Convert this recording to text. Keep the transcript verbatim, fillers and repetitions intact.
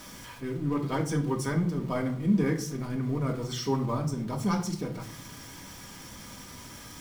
über dreizehn Prozent bei einem Index in einem Monat, das ist schon Wahnsinn. Dafür hat sich der